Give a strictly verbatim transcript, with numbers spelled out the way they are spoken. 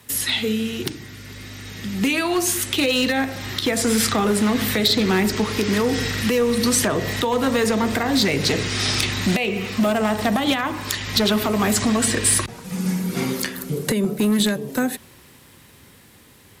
E Deus queira que essas escolas não fechem mais, porque, meu Deus do céu, toda vez é uma tragédia. Bem, bora lá trabalhar. Já já falo mais com vocês. O tempinho já tá